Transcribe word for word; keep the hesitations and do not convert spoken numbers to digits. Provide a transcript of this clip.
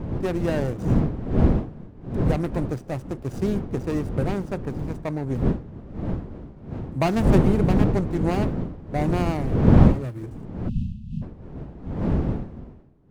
¿qué haría él? Ya me contestaste que sí, que sí hay esperanza, que sí se está moviendo. ¿Van a seguir, van a continuar, van a... a la vida?